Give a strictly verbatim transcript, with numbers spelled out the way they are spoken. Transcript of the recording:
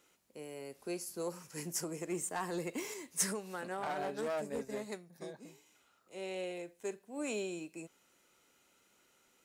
Eh, questo penso che risale insomma no, alla notte dei tempi, eh, per cui